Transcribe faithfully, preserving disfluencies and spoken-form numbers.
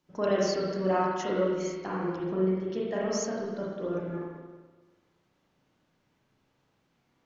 Ancora il sotturacciolo di stagni con l'etichetta rossa tutto attorno.